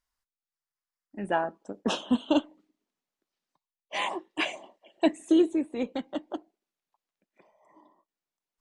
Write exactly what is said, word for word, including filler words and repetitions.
Esatto. Sì, sì, sì.